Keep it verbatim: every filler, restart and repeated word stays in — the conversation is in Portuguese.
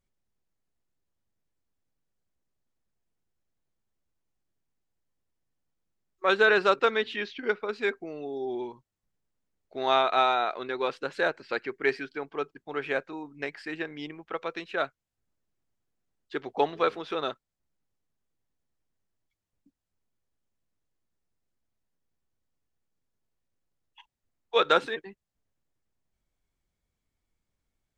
Mas era exatamente isso que eu ia fazer com o, com a, a- o negócio da seta. Só que eu preciso ter um pro- projeto, nem que seja mínimo, pra patentear. Tipo, como vai funcionar? Pô, dá sim.